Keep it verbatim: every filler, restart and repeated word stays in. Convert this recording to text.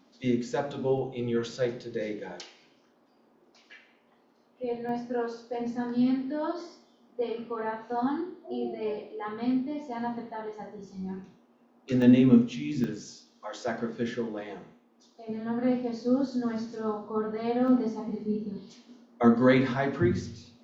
be acceptable in your sight today, God. Que nuestros pensamientos del corazón y de la mente sean aceptables a ti, Señor. In the name of Jesus, our sacrificial lamb. En el nombre de Jesús, nuestro cordero de sacrificio. Our great high priest.